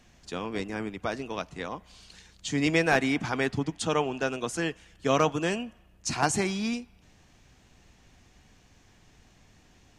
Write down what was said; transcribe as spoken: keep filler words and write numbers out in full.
그죠? 왜냐하면 빠진 것 같아요. 주님의 날이 밤에 도둑처럼 온다는 것을 여러분은 자세히